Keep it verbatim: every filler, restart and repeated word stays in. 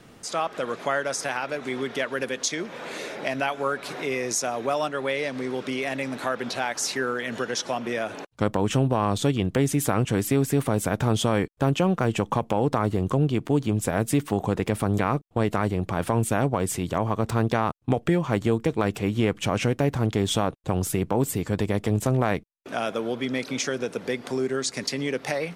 Stop that required us to have it, we would get rid of it too. And that work is uh, well underway, and we will be ending the carbon tax here in British Columbia. 佢補充話，雖然卑斯省取消消費者碳稅，但將繼續確保大型工業污染者支付佢哋嘅份額，為大型排放者維持有效嘅碳價。目標係要激勵企業採取低碳技術，同時保持佢哋嘅競爭力。Uh, that we'll be making sure that the big polluters continue to pay,